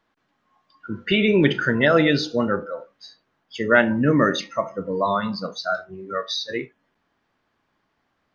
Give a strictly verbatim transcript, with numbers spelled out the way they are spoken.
Competing with Cornelius Vanderbilt, he ran numerous profitable lines outside of New York City.